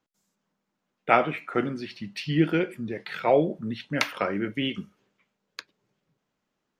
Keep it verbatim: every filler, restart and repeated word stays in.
Dadurch können sich die Tiere in der Krau nicht mehr frei bewegen.